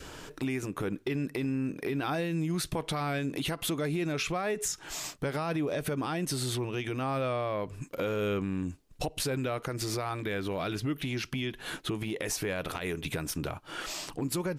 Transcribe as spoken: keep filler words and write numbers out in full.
lesen können. In, in, in allen Newsportalen. Ich habe sogar hier in der Schweiz bei Radio F M eins, das ist so ein regionaler ähm, Popsender, kannst du sagen, der so alles Mögliche spielt, so wie S W R drei und die ganzen da. Und sogar